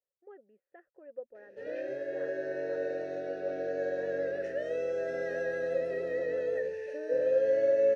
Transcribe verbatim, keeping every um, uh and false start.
মই বিশ্বাস কৰিব পৰা নাই